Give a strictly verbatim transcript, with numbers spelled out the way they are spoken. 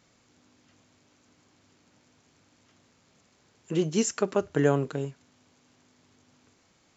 редиска под пленкой